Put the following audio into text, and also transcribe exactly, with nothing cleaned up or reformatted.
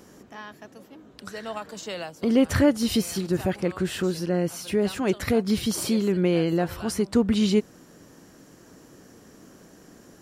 Il est très difficile de faire quelque chose. La situation est très difficile, mais la France est obligée.